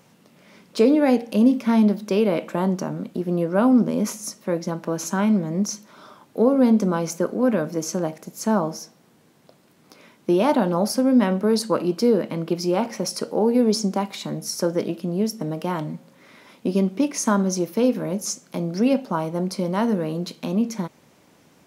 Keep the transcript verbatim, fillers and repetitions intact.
Generate any kind of data at random, even your own lists, for example assignments, or randomize the order of the selected cells. The add-on also remembers what you do and gives you access to all your recent actions so that you can use them again. You can pick some as your favorites and reapply them to another range anytime.